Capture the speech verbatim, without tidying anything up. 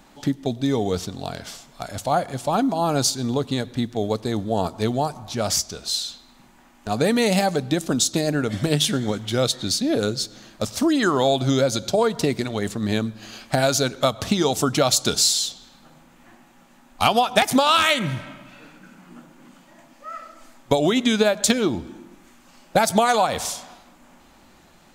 people deal with in life. If, I, if I'm honest in looking at people, what they want, they want justice. Now, they may have a different standard of measuring what justice is. A three-year-old who has a toy taken away from him has an appeal for justice. I want, that's mine! But we do that too. That's my life.